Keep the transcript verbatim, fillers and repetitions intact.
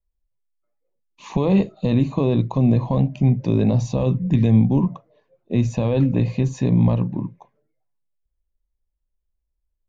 Fue el hijo del conde Juan V de Nassau-Dillenburg e Isabel de Hesse-Marburg.